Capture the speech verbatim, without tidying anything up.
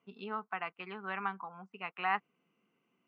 y o para que ellos duerman con música clásica.